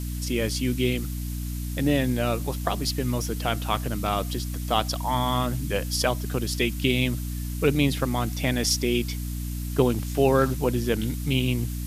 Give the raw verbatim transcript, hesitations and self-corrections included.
C S U game. And then uh, we'll probably spend most of the time talking about just the thoughts on the South Dakota State game, what it means for Montana State going forward, what does it mean